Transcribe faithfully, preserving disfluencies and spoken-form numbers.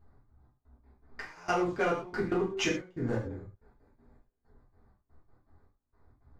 Cara, os caras estão criando Chuck, velho.